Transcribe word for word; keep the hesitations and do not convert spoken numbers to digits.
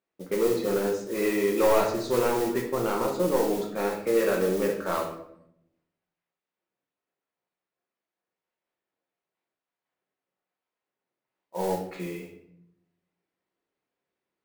que mencionas, eh, ¿lo haces solamente con Amazon o busca generar el mercado? Ok.